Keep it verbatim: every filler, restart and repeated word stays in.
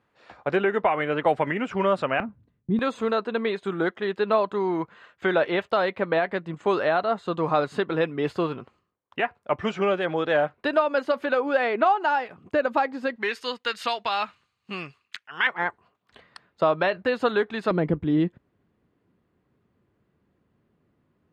Og det lykkebarometer, det går fra minus hundrede, som er? Minus hundrede, det er det mest ulykkelige. Det er når du følger efter og ikke kan mærke, at din fod er der, så du har simpelthen mistet den. Ja, og plus hundrede derimod, det er? Det er når man så finder ud af, nå nej, den er faktisk ikke mistet, den sov bare. Hmm. Så man, det er så lykkeligt, som man kan blive.